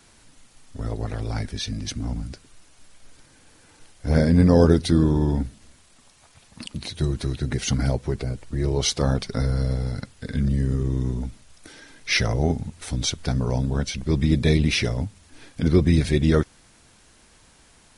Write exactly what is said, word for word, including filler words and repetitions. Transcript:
well, what our life is in this moment. Uh, and in order to, to to to give some help with that, we will start uh, a new show from September onwards. It will be a daily show, and it will be a video.